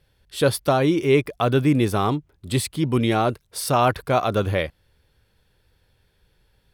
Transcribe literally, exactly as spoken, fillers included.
شصتائی ایک عددی نظام جس کی بنیاد ساٹھ کا عدد ہے۔